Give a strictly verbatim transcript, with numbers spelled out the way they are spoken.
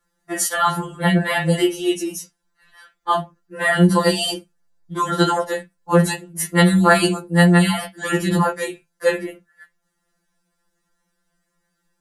मैं देख ली चीज। अब मैडम थोड़ी दौड़ते दौड़ते और जितने भी हुआ उतने में लड़की तो भाग गई करके